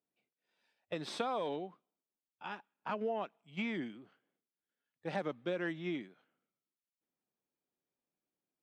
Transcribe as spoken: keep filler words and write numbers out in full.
And so I, I want you to have a better you.